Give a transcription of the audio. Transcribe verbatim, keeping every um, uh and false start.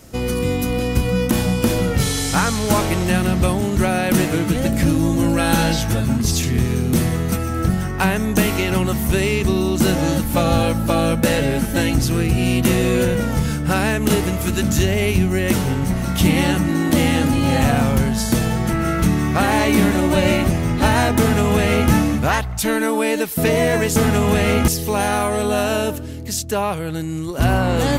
I'm walking down a bone-dry river, but the cool mirage runs true. I'm banking on the fables of the far, far better things we do. I'm living for the day you reckon, counting down the hours. I yearn away, I burn away, I turn away the fairies, turn away this flower of love, 'cause darling, love